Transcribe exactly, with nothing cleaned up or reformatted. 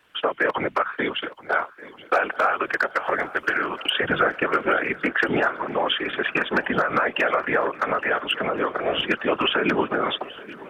στα οποία έχουν υπαχθεί ουσιαστικά τα ΕΛΚΑ εδώ και κάποια χρόνια από την περίοδο του ΣΥΡΙΖΑ και βέβαια υπήρξε μια γνώση σε σχέση με την ανάγκη αναδιάρθρωση και αναδιοργανώσης, γιατί όντως λίγο ήταν